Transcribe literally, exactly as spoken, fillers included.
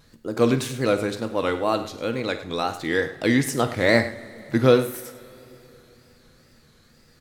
Like, I'll into the realisation of what I want only like in the last year. I used to not care because